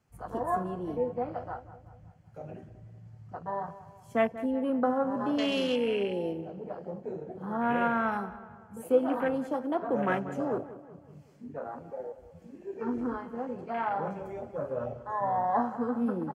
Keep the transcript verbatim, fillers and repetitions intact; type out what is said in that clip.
Kat mana? Kat bawah. Syakirin Baharudin. Ha. Sally Falisha kenapa maju? Ah, sorry dah. Oh. Hmm.